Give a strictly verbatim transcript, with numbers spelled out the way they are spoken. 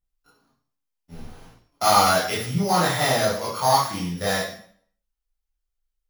Uh, if you want to have a coffee that